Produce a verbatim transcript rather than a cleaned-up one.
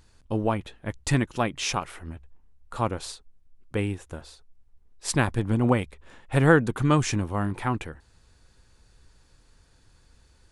A white, actinic light shot from it, caught us, bathed us. Snap had been awake, had heard the commotion of our encounter.